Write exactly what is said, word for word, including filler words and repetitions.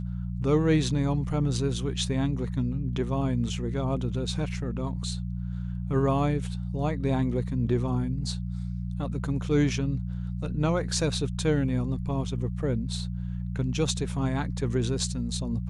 though reasoning on premises which the Anglican divines regarded as heterodox, arrived, like the Anglican divines, at the conclusion that no excessive tyranny on the part of a prince can justify active resistance on the